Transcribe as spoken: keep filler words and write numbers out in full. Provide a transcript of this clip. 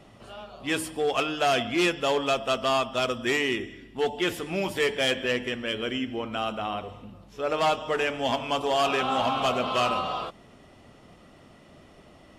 जिसको अल्लाह ये दौलत अदा कर दे वो किस मुंह से कहते हैं कि मैं गरीब व नादार हूं। सलवात पढ़े मोहम्मद वाले मोहम्मद पर।